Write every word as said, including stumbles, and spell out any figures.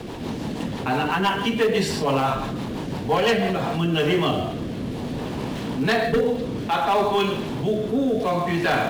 Anak-anak kita di sekolah boleh menerima netbook ataupun buku komputer